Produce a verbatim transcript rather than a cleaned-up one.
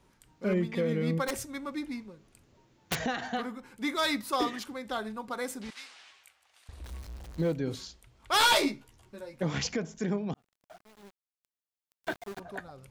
A Ai, minha caramba. Bibi parece mesmo a Bibi, mano. Diga aí, pessoal, nos comentários, não parece a Bibi? Meu Deus. Ai! Peraí. Eu acho que eu destruí uma. Não perguntou nada.